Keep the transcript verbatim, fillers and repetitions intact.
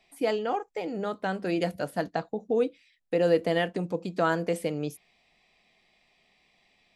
Hacia el norte, no tanto ir hasta Salta, Jujuy, pero detenerte un poquito antes en Misiones.